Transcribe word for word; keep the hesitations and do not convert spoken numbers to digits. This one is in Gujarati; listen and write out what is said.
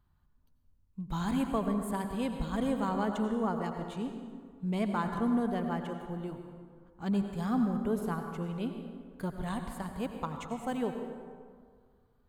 ભારે પવન સાથે ભારે વાવાઝોડું આવ્યા પછી મેં બાથરૂમનો દરવાજો ખોલ્યો અને ત્યાં મોટો સાપ જોઈને ગભરાટ સાથે પાછો ફર્યો.